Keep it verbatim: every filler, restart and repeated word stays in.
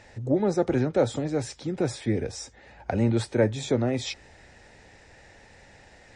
Algumas apresentações às quintas-feiras, além dos tradicionais